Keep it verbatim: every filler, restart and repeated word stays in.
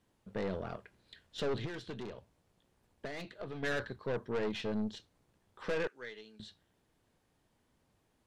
bailout. So here's the deal. Bank of America Corporation's credit ratings